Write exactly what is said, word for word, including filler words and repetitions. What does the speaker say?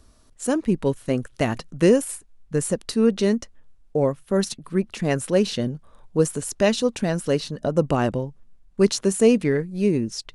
Some people think that this, the Septuagint, or First Greek translation, was the special translation of the Bible which the Savior used.